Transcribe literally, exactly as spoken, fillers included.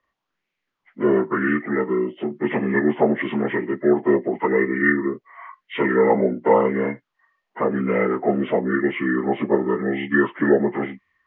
de películas, de esto. Pues a mí me gusta muchísimo hacer deporte, deporte al aire libre, salir a la montaña, caminar con mis amigos y irnos y perdernos diez kilómetros